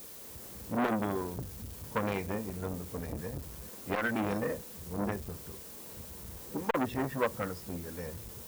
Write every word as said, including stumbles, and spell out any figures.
ಇನ್ನೊಂದು ಕೊನೆ ಇದೆ, ಇಲ್ಲೊಂದು ಕೊನೆ ಇದೆ, ಎರಡು ಎಲೆ ಒಂದೇ ತೊಟ್ಟು. ತುಂಬಾ ವಿಶೇಷವಾಗಿ ಕಾಣಿಸ್ತು ಈ ಎಲೆ.